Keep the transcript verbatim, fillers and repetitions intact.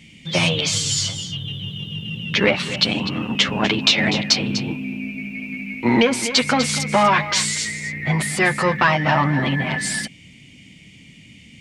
Space, drifting toward eternity. Mystical sparks encircled by loneliness.